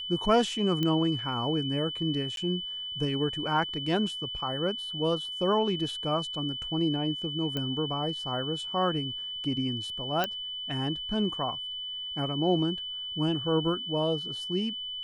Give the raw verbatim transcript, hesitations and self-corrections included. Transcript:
The question of knowing how, in their condition, they were to act against the pirates was thoroughly discussed on the twenty-ninth of November by Cyrus Harding, Gideon Spilett, and Pencroft. At a moment when Herbert was asleep,